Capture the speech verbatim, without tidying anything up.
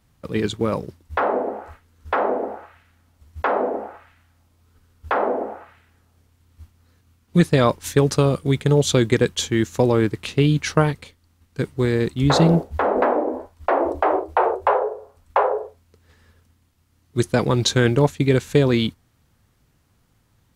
as well. With our filter, we can also get it to follow the key track that we're using. With that one turned off, you get a fairly